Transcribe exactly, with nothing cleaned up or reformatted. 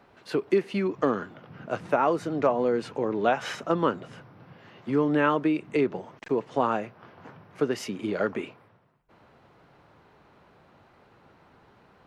So if you earn one thousand dollars or less a month, you'll now be able to apply for the C E R B.